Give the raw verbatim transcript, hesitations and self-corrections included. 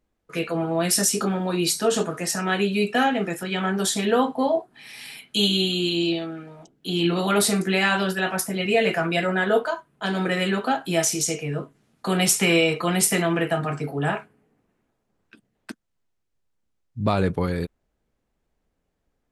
que como es así como muy vistoso, porque es amarillo y tal, empezó llamándose Loco y, y luego los empleados de la pastelería le cambiaron a Loca, a nombre de Loca, y así se quedó, con este, con este nombre tan particular. Vale, pues